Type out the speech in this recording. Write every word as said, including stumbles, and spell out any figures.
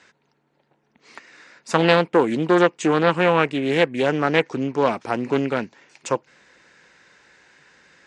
성명은 또 인도적 지원을 허용하기 위해 미얀마의 군부와 반군 간 적